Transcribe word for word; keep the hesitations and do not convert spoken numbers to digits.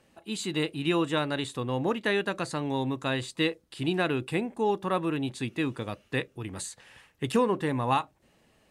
医師で医療ジャーナリストの森田豊さんをお迎えして気になる健康トラブルについて伺っております。え今日のテーマは